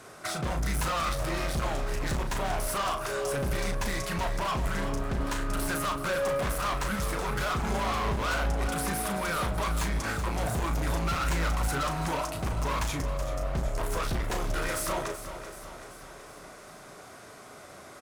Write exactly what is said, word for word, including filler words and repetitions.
Dans le visage des gens et je repense à cette vérité qui m'a pas plu. Tous ces appels qu'on passera plus, ces regards noirs, ouais, et tous ces souhaits rabattus. Comment revenir en arrière quand c'est la mort qui t'a battu? Parfois j'ai honte derrière ça.